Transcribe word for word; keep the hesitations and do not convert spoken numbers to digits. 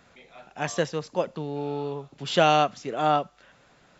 ask your squad to push up sit up